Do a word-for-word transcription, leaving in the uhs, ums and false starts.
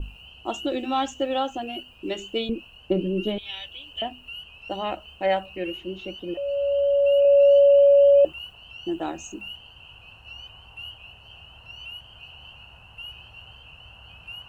Aslında üniversite biraz hani mesleğin edineceğin yer değil de daha hayat görüşünü şekillendirir. Ne dersin?